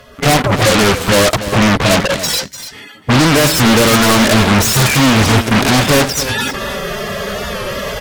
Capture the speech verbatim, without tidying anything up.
We are prepared for upcoming projects. We invest in what are known as recession-resistant assets,